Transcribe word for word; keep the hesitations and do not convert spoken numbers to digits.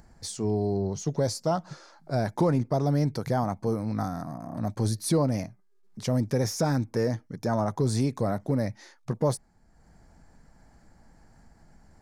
su, su questa, eh, con il Parlamento che ha una, una, una posizione, diciamo, interessante, mettiamola così, con alcune proposte